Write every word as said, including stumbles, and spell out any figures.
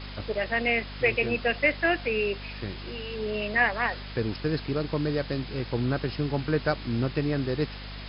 curasanes pequeñitos esos y, sí. y nada más. Pero ustedes que iban con media pen, eh, con una pensión completa no tenían derecho